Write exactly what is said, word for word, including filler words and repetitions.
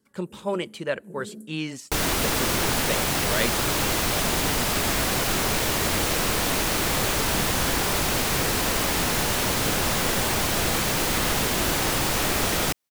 component to that, of course, is the space, right?